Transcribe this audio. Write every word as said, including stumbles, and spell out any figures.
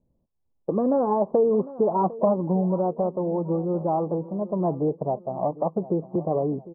तो मैं ना ऐसे ही उसके आसपास घूम रहा था, तो वो जो जो डाल रही थी ना, तो मैं देख रहा था और काफी टेस्टी था भाई।